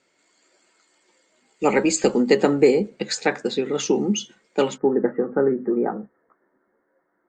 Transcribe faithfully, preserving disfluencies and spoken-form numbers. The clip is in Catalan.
La revista conté també extractes i resums de les publicacions de l'editorial.